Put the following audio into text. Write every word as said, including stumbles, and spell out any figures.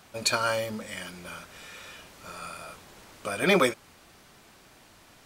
time, and uh, uh, but anyway.